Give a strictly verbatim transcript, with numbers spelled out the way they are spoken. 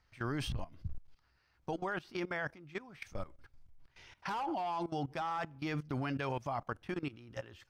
Jerusalem. But where's the American Jewish vote? How long will God give the window of opportunity that is